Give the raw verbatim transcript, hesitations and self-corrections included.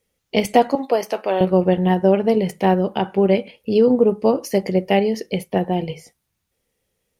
Está compuesto por el Gobernador del Estado Apure y un grupo Secretarios Estadales.